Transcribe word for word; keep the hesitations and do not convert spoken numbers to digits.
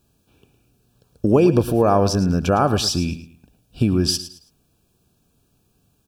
way before I was in the driver's seat, he was